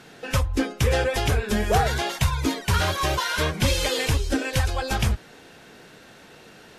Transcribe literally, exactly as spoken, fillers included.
Lo que quiere que le dé.